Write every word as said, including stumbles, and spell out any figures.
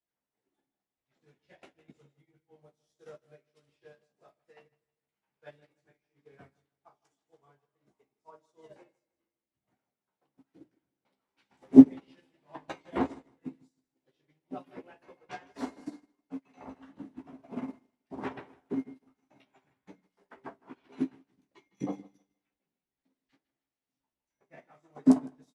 Just do a check these on the uniform once you stood up and make sure your shirt's tucked in. Then you need to make sure you go down to the pastoral support manager, please get your tie sorted. Nothing left on the bench. Okay, as always, I'm going to